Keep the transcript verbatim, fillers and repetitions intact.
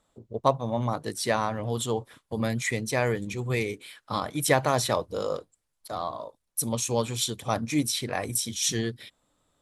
我爸爸妈妈的家，然后之后我们全家人就会啊、一家大小的，呃，怎么说，就是团聚起来一起吃